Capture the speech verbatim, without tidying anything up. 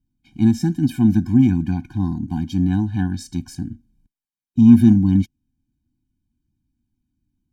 In a sentence from the grio dot com by Janelle Harris Dixon, even when